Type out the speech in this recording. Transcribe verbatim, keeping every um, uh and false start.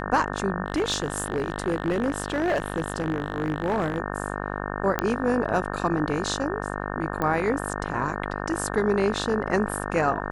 but judiciously to administer a system of rewards or even of commendations requires tact, discrimination, and skill.